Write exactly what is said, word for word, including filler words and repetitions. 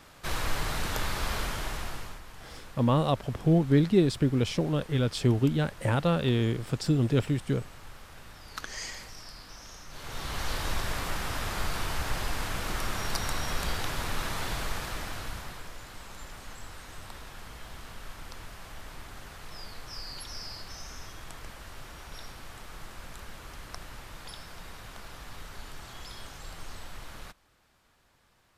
Og meget apropos, hvilke spekulationer eller teorier er der øh, for tiden om det her flystyrt?